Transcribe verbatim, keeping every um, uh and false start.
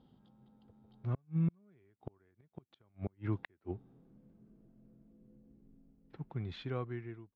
なんの絵これ、猫ちゃんもいるけど、特に調べれる